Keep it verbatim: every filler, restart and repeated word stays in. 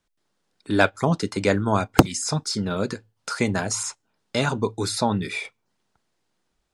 La plante est également appelée centinode, traînasse, herbe aux cent nœuds.